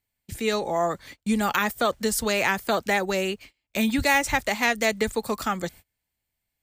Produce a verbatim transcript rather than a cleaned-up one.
feel, or, you know, I felt this way, I felt that way. And you guys have to have that difficult conversation.